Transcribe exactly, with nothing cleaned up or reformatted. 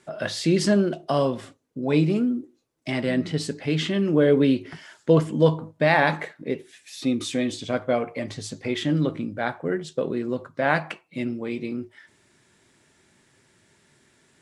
a season of waiting and anticipation where we both look back. It seems strange to talk about anticipation, looking backwards, but we look back in waiting